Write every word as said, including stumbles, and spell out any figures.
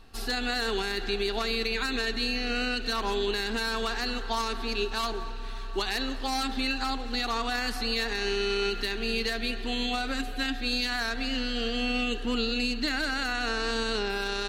السماوات بغير عمد ترونها وألقى في الأرض وألقى في الأرض رواسي أن تميد بكم وبث فيها من كل دابة